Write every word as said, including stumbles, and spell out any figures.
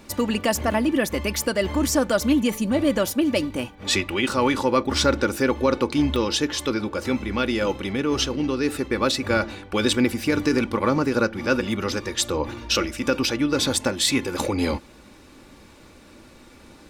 Públicas para libros de texto del curso dos mil diecinueve dos mil veinte. Si tu hija o hijo va a cursar tercero, cuarto, quinto o sexto de educación primaria o primero o segundo de F P básica, puedes beneficiarte del programa de gratuidad de libros de texto. Solicita tus ayudas hasta el siete de junio.